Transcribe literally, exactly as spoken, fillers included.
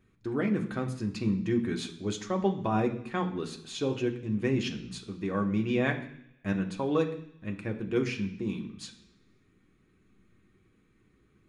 The reign of Constantine Ducas was troubled by countless Seljuk invasions of the Armeniac, Anatolic, and Cappadocian themes.